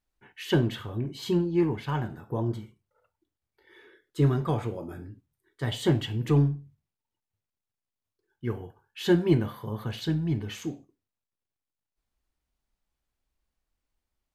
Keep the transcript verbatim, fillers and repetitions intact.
圣城新耶路撒冷的光景。经文告诉我们，在圣城中有生命的河和生命的树。